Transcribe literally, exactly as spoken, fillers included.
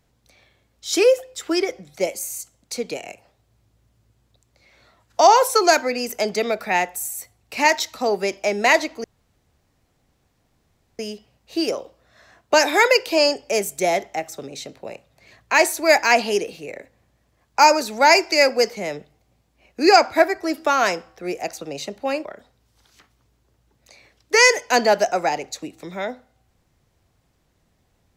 She tweeted this today. All celebrities and Democrats catch COVID and magically heal. But Herman Cain is dead, exclamation point. I swear I hate it here. I was right there with him. We are perfectly fine, three exclamation point. Then another erratic tweet from her.